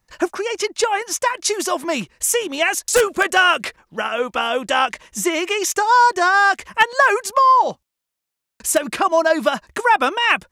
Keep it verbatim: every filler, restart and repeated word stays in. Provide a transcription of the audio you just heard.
have created giant statues of me. See me as Super Duck, Robo Duck, Ziggy Starduck, and loads more. So come on over, grab a map,